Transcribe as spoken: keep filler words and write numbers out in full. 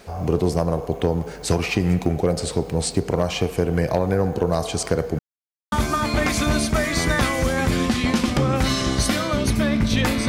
Bude to znamenat potom zhoršení konkurenceschopnosti pro naše firmy, ale nejenom pro nás v České republice.